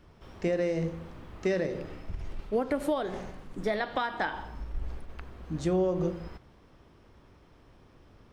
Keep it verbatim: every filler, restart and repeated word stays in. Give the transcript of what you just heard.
ತೆರೆ ತೆರೆ. ವಾಟರ್ಫಾಲ್ ಜಲಪಾತ. ಜೋಗ್